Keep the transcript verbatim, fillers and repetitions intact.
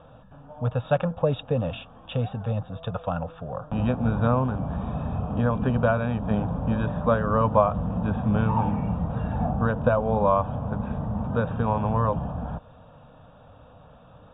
With a second-place finish, Chase advances to the Final Four. You get in the zone and you don't think about anything. You just like a robot. You just move and rip that wool off. It's the best feeling in the world.